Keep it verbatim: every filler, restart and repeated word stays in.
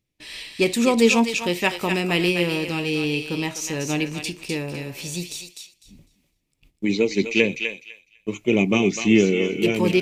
Il y a toujours des gens qui préfèrent quand même aller euh, dans les commerces, dans les boutiques euh, physiques. Oui, ça c'est clair. Sauf que là-bas aussi, euh, il y a